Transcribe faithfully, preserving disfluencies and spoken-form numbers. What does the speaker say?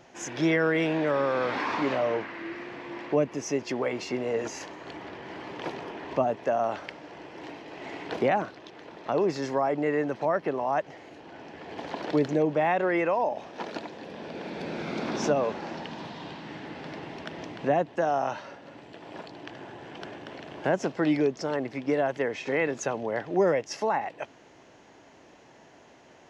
gearing or, you know, what the situation is. But, uh, yeah, I was just riding it in the parking lot with no battery at all. So that, uh, that's a pretty good sign if you get out there stranded somewhere where it's flat.